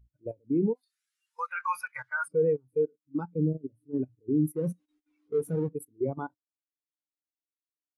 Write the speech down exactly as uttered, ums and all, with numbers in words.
alarmemos. Otra cosa que acá suelen hacer, más que nada en la zona de las provincias, es algo que se llama